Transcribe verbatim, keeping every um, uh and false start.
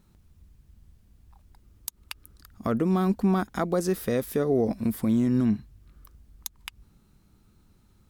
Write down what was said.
Ɔdomankoma abɔdze fɛɛfɛw wɔ mfonyin no mu.